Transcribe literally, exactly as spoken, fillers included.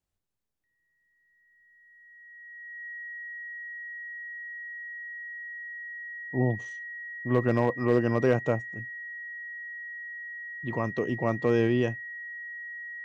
Uf, lo que no, lo que no te gastaste. ¿Y cuánto, y cuánto debías?